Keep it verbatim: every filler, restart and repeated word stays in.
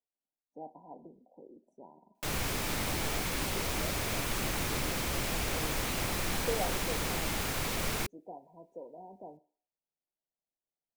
就要把他领回家。虽然说他一直赶他走，但他赶